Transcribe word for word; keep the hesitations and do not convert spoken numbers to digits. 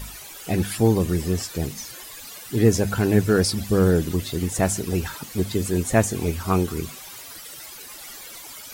and full of resistance. It is a carnivorous bird which incessantly, which is incessantly hungry.